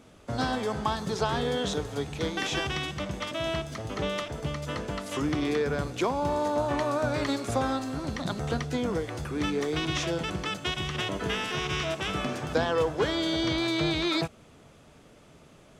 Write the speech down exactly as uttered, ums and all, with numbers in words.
Now your mind desires a vacation, free it and join in fun and plenty recreation. There are ways